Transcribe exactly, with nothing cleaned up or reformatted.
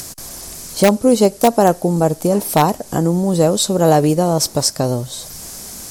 Hi ha un projecte per a convertir el far en un museu sobre la vida dels pescadors.